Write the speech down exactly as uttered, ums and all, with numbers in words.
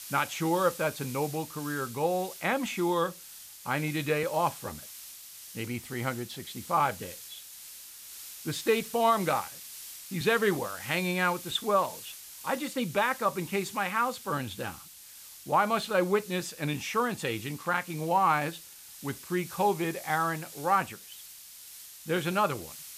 Not sure if that's a noble career goal. Am sure I need a day off from it, maybe three hundred sixty-five days. The State Farm guy, he's everywhere, hanging out with the swells. I just need backup in case my house burns down. Why must I witness an insurance agent cracking wise with pre-COVID Aaron Rodgers? There's another one.